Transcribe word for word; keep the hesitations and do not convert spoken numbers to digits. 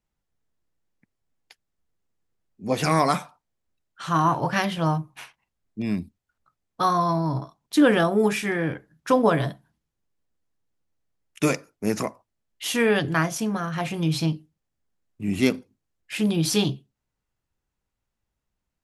我想好了。好，我开始喽。嗯，嗯，这个人物是中国人，对，没错儿。是男性吗？还是女性？女性。是女性。